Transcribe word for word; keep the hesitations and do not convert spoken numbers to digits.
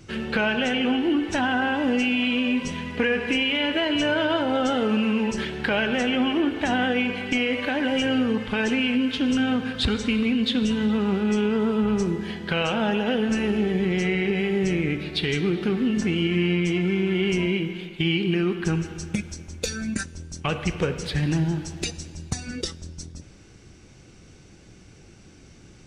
కలలుంటాయి ప్రతి ఎదలోను కలలుంటాయి ఏ కలలు ఫలించును శృతి మించును కాలమే చెబుతుంది ఈ లోకం అతి పచ్చన